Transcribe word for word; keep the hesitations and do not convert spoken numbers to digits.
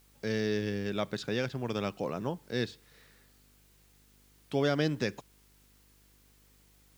eh, la pescadilla que se muerde la cola, ¿no? Es, tú obviamente